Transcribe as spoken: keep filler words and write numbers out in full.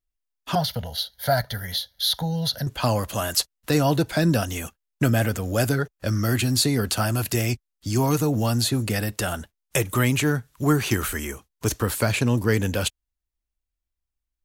Hospitals, factories, schools, and power plants, they all depend on you. No matter the weather, emergency, or time of day, you're the ones who get it done. At Grainger, we're here for you with professional-grade industrial